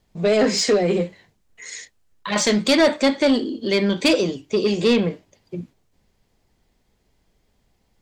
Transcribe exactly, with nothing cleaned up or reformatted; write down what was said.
بايظ شوية. عشان كده اتكتل، لانه تقل تقل جامد.